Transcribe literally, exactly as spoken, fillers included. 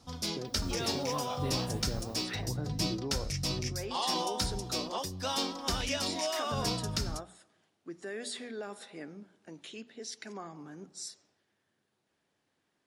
有我，我看狮子座。Oh, oh God, 有我。Covenant of love with those who love Him and keep His commandments.